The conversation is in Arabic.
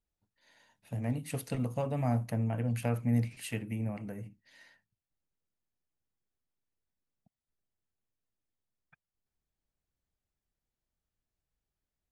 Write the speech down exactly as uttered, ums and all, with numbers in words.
فاهماني؟ شفت اللقاء ده مع كان تقريبا مش عارف مين، الشربيني ولا ايه.